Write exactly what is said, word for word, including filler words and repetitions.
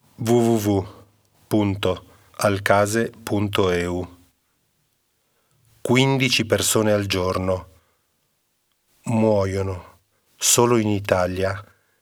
w w w punto alcase punto e u. quindici persone al giorno muoiono solo in Italia